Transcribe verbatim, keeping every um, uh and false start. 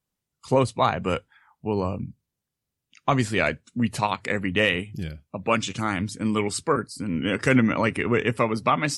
close by, but we'll, um, obviously I, we talk every day, yeah. a bunch of times in little spurts. And it couldn't have, like, if I was by myself,